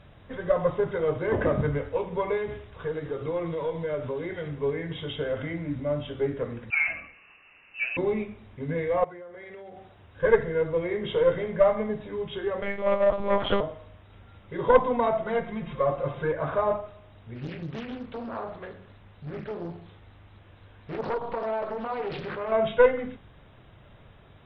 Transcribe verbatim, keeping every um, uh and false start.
וגם בספר הזה, כאן זה מאוד בולט, חלק גדול מאוד מהדברים הם דברים ששייכים לזמן שבית המקדש. במהרה בימינו, חלק מן הדברים שייכים גם למציאות שימינו עכשיו. הלכות טומאת מת מצוות עשה אחת, והיא דין טומאת מת, בלי פירוט. הלכות פרה אדומה יש בכלל שתי מצוות.